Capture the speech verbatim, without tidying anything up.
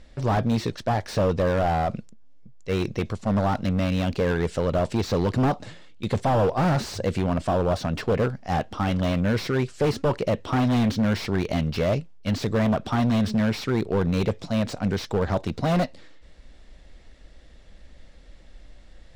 live music's back, so they're uh, they they perform a lot in the Manayunk area of Philadelphia. So look them up. You can follow us if you want to follow us on Twitter at Pineland Nursery, Facebook at Pinelands Nursery N J, Instagram at Pinelands Nursery or Native Plants underscore Healthy Planet.